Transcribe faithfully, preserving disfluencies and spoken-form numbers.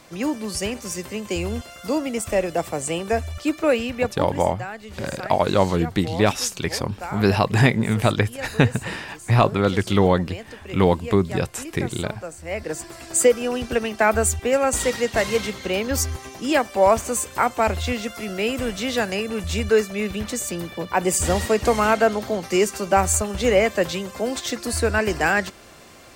mil duzentos e trinta e um do Ministério da Fazenda que proíbe a publicidade de sites. Ja, jag var ju billigast liksom. Vi hade en väldigt vi hade väldigt låg låg budget till das regras seriam implementadas pela Secretaria de Prêmios e Apostas a partir de primeiro de janeiro de dois mil e vinte e cinco. A decisão foi tomada no contexto da ação direta de inconstitucionalidade